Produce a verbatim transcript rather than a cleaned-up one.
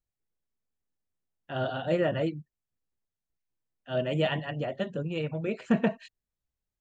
ờ ờ, ý là nãy ờ, nãy giờ anh anh giải thích tưởng như em không biết.